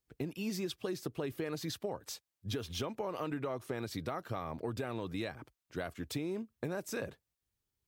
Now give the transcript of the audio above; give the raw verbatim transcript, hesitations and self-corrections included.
and easiest place to play fantasy sports. Just jump on underdog fantasy dot com or download the app, draft your team, and that's it.